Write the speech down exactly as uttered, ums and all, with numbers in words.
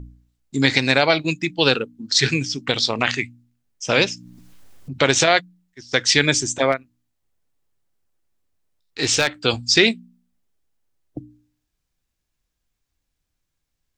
y me generaba algún tipo de repulsión de su personaje, ¿sabes? Me parecía que sus acciones estaban... Exacto, ¿sí?